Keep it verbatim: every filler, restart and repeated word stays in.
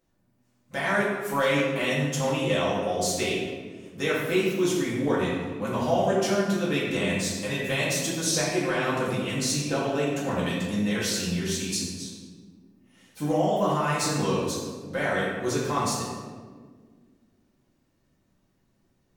Barrett, Frey, and Tony L all stayed. Their faith was rewarded when the Hall returned to the big dance and advanced to the second round of the N C double A tournament in their senior seasons. Through all the highs and lows, Barrett was a constant.